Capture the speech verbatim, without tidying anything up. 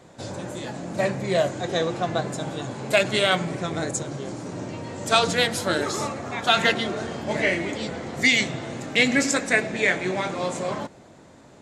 ten p m Okay, we'll come back at ten p m ten p m We'll come back at ten p m Tell James first. So I'll get you. Okay, we need V. English is at ten p m You want also?